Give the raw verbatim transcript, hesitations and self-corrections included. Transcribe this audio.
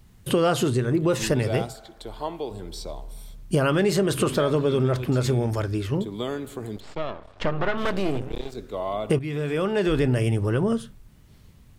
Στο δάσος δηλαδή που έφθενεται, για να μην είσαι μες στο στρατόπεδο να έρθουν να σε βομβαρδίσουν, και αν πράγματι επιβεβαιώνεται ότι να γίνει πόλεμος,